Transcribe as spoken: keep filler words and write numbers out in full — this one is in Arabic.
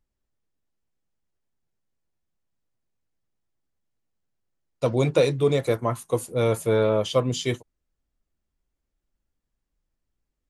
طب وانت ايه الدنيا كانت معاك في كف... آه، في شرم الشيخ؟